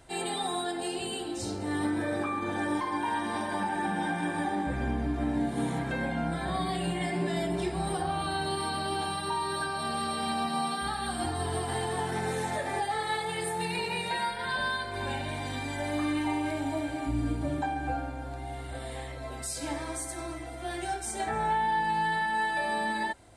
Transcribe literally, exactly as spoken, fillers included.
Just don't find your time.